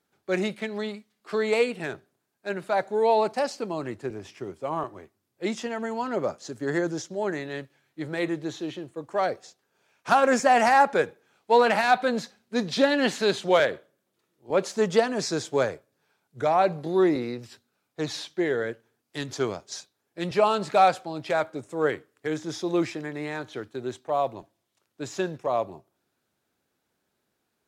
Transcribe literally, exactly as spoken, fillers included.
but he can recreate him. And in fact, we're all a testimony to this truth, aren't we? Each and every one of us, if you're here this morning and you've made a decision for Christ. How does that happen? Well, it happens the Genesis way. What's the Genesis way? God breathes his Spirit into us. In John's Gospel in chapter three, here's the solution and the answer to this problem, the sin problem.